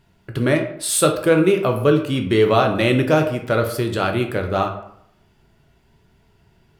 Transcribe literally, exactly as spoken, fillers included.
میں ستکرنی اول کی بیوہ نیَنکا کی طرف سے جاری کردہ